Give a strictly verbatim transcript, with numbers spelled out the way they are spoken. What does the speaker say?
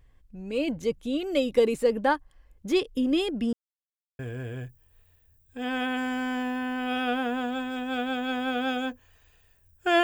में जकीन नेईं करी सकदा जे इ'नें बीएं